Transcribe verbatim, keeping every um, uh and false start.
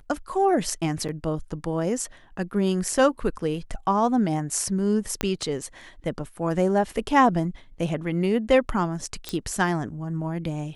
"Of course," answered both the boys, agreeing so quickly to all the man's smooth speeches that before they left the cabin they had renewed their promise to keep silent one more day.